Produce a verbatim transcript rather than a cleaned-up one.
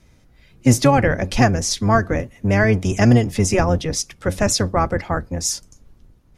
His daughter, a chemist, Margaret, married the eminent physiologist Professor Robert Harkness.